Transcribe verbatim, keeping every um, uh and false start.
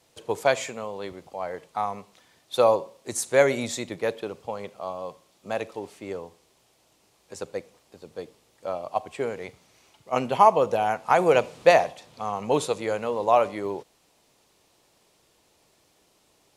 professionally required. Um, so it's very easy to get to the point of medical field is a big, is a big uh, opportunity. On top of that, I would have bet, uh, most of you, I know a lot of you